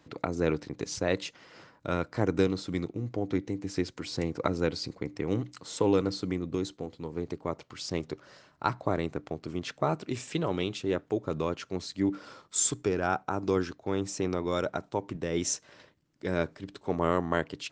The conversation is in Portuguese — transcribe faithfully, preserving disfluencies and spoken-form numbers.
a zero vírgula trinta e sete, uh, Cardano subindo um vírgula oitenta e seis por cento a zero vírgula cinquenta e um, Solana subindo dois vírgula noventa e quatro por cento a quarenta vírgula vinte e quatro, e finalmente aí a Polkadot conseguiu superar a Dogecoin, sendo agora a top dez uh, cripto com maior market